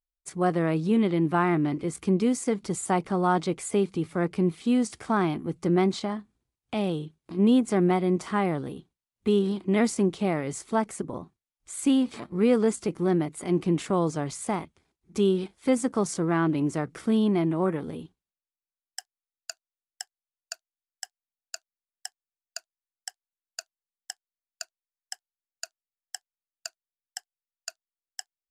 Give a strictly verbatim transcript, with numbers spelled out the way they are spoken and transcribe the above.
whether a unit environment is conducive to psychological safety for a confused client with dementia. A. Needs are met entirely. B. Nursing care is flexible. C. Realistic limits and controls are set. D. Physical surroundings are clean and orderly.